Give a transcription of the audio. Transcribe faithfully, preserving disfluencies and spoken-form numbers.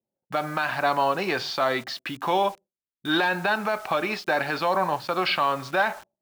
و محرمانه سایکس پیکو، لندن و پاریس در هزار و نهصد و شانزده